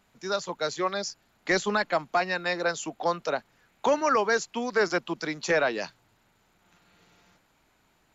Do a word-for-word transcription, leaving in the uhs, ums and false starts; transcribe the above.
repetidas ocasiones que es una campaña negra en su contra. ¿Cómo lo ves tú desde tu trinchera ya?